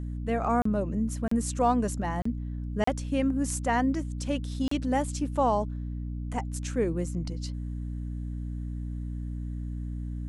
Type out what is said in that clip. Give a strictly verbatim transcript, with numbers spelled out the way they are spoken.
There are moments when the strongest man, let him who standeth take heed lest he fall. That's true, isn't it?